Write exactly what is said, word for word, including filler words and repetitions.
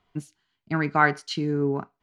in regards to